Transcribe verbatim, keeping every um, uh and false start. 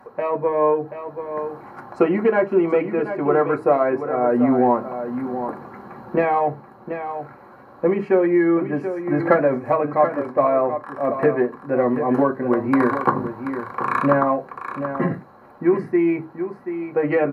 elbow, elbow. So you can actually make so this actually to whatever size, whatever uh, you, size want. Uh, you want. Now, now, let me show you, me this, show you this kind of helicopter kind of style, helicopter uh, pivot that I'm, pivot I'm working, that with, I'm here. working with here. Now, now, you'll see, you'll see again.